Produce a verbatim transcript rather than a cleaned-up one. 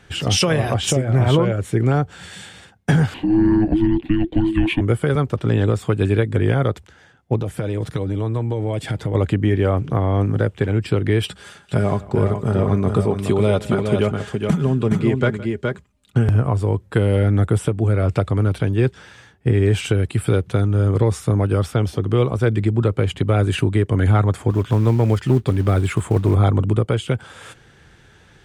A saját, a, a saját, a saját szignál. Azért még akkor gyorsan befejezem, tehát a lényeg az, hogy egy reggeli járat, odafelé ott kell adni Londonba, vagy hát ha valaki bírja a reptéren ücsörgést, akkor, akkor annak az opció annak lehet, mert, lehet, mert hogy a londoni gépek, gépek azoknak összebuherálták a menetrendjét, és kifejezetten rossz a magyar szemszögből. Az eddigi budapesti bázisú gép, amely hármat fordult Londonba, most lutoni bázisú fordul hármat Budapestre,